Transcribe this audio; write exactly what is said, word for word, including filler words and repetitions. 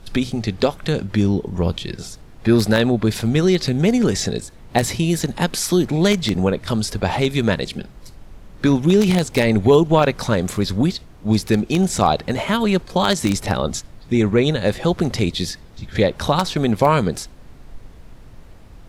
speaking to Doctor Bill Rogers. Bill's name will be familiar to many listeners, as he is an absolute legend when it comes to behaviour management. Bill really has gained worldwide acclaim for his wit, wisdom, insight, and how he applies these talents to the arena of helping teachers to create classroom environments